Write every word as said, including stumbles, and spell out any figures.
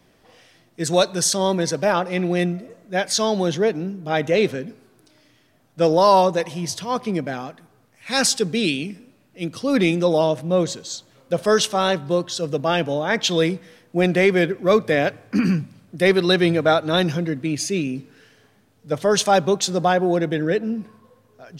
is what the psalm is about. And when that psalm was written by David, the law that he's talking about has to be including the law of Moses. The first five books of the Bible. Actually, when David wrote that, David living about nine hundred B C, the first five books of the Bible would have been written